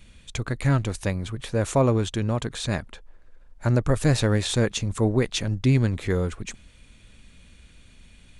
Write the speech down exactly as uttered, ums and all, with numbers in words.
took account of things which their followers do not accept, and the professor is searching for witch and demon cures which